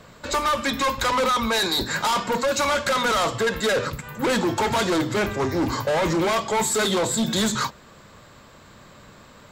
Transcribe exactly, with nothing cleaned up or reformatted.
Professional video cameramen and professional cameras dey there wey go cover your event for you, or you wan come sell your C Ds